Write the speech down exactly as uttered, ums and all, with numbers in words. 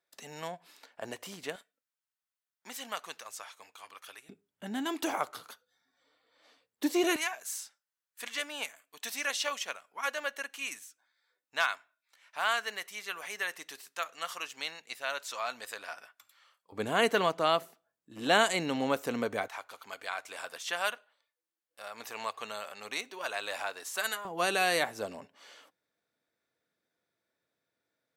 إنه النتيجة مثل ما كنت أنصحكم قبل قليل أنها لم تحقق، تثير اليأس في الجميع وتثير الشوشرة وعدم التركيز. نعم، هذا النتيجة الوحيدة التي نخرج من إثارة سؤال مثل هذا. وبنهاية المطاف لا إنه ممثل مبيعات حقق مبيعات لهذا الشهر مثل ما كنا نريد ولا لهذه السنة ولا يحزنون.